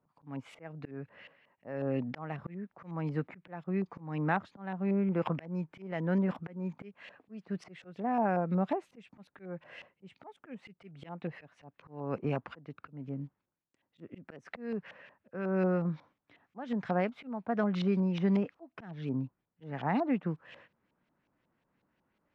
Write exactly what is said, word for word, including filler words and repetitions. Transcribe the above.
comment ils servent de, heu, dans la rue, comment ils occupent la rue, comment ils marchent dans la rue, l'urbanité, la non-urbanité. Oui, toutes ces choses-là, heu, me restent et je pense que et je pense que c'était bien de faire ça pour, et après d'être comédienne. Je parce que, heu, moi je ne travaille absolument pas dans le génie, je n'ai aucun génie, j'ai rien du tout.